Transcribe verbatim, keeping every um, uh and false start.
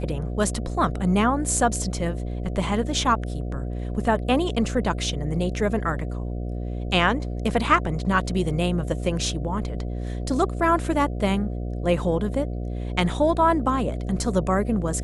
marketing was to plump a noun substantive at the head of the shopkeeper without any introduction in the nature of an article. And, if it happened not to be the name of the thing she wanted, to look round for that thing, lay hold of it, and hold on by it until the bargain was